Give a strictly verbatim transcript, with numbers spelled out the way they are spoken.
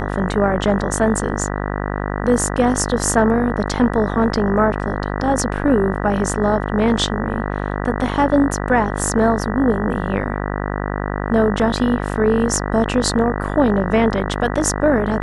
and to our gentle senses. This guest of summer, the temple-haunting martlet, does approve by his loved mansionry that the heaven's breath smells wooingly here. No jutty, frieze, buttress, nor coign of vantage, but this bird hath